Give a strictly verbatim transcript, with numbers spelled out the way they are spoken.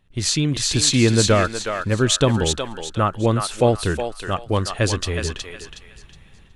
He seemed to see in the dark, never stumbled, not once faltered, not once hesitated.